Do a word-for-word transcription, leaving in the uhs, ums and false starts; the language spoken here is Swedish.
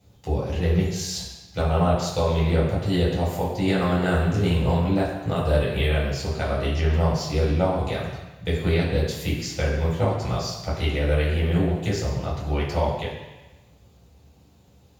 på remiss. Bland annat ska Miljöpartiet ha fått igenom en ändring om lättnader i den så kallade gymnasielagen. Beskedet fick Sverigedemokraternas partiledare Jimmie Åkesson att gå i taket.